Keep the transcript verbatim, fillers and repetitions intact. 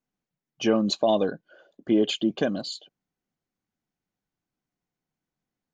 Jones' father, a Ph D chemist.